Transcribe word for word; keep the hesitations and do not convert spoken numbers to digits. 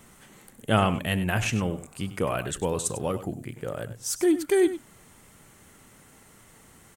um, and national gig guide as well as the local gig guide. Skeet, skeet.